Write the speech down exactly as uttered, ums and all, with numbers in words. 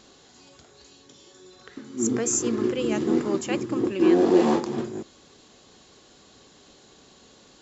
спасибо приятно получать комплименты